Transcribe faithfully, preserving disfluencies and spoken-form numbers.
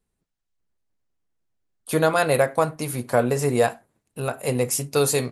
que una manera cuantificable sería la- el éxito